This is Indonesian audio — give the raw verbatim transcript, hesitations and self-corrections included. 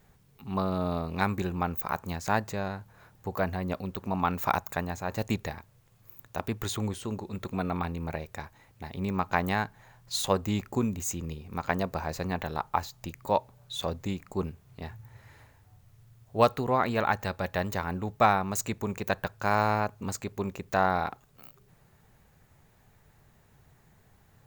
mengambil manfaatnya saja, bukan hanya untuk memanfaatkannya saja, tidak, tapi bersungguh-sungguh untuk menemani mereka. Nah, ini makanya sodikun di sini, makanya bahasanya adalah asdiko sodikun, ya. Wa tura'iyal adaba, dan jangan lupa meskipun kita dekat, meskipun kita